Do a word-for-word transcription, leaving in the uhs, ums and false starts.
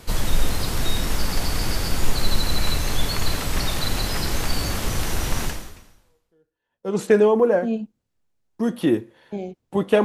Eu não citei nenhuma mulher. É, Por quê? é. Porque a